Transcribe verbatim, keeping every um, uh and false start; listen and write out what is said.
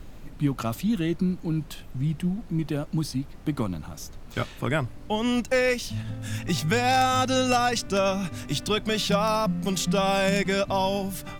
Biografie reden und wie du mit der Musik begonnen hast. Ja, voll gern. Und ich, ich werde leichter, ich drück mich ab und steige auf.